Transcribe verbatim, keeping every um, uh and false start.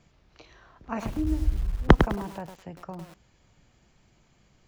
афина сделка мотоцикл